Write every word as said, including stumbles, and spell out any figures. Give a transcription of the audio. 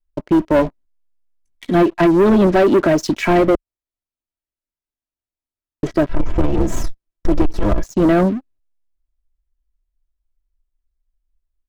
people. And I, I really invite you guys to try this stuff I say is ridiculous, you know?